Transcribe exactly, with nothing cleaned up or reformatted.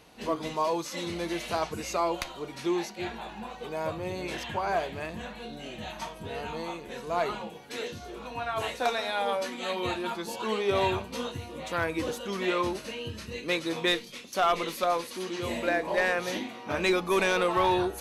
Fucking with my O C niggas, top of the South, with a Dusky. You know what I mean? It's quiet, man. You know what I mean? It's light. When I was telling y'all, you know, it's the studio, we trying to get the studio, make this bitch top of the South studio, Black Diamond. My nigga go down the road.